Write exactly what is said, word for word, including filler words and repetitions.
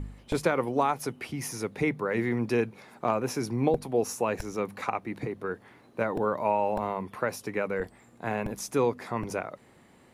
just out of lots of pieces of paper. I even did, uh, this is multiple slices of copy paper that were all um, pressed together, and it still comes out.